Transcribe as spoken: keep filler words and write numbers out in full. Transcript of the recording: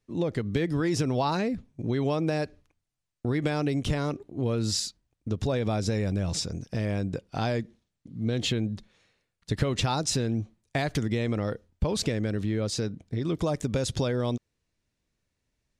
look, a big reason why we won that rebounding count was the play of Isaiah Nelson. And I mentioned to Coach Hodson after the game in our post-game interview, I said he looked like the best player on